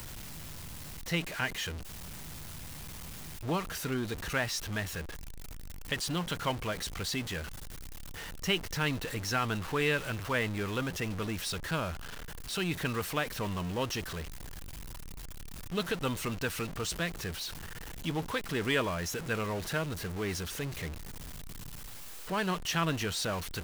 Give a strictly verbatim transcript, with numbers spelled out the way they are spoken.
Take action. Work through the CREST method. It's not a complex procedure. Take time to examine where and when your limiting beliefs occur, so you can reflect on them logically. Look at them from different perspectives. You will quickly realize that there are alternative ways of thinking. Why not challenge yourself to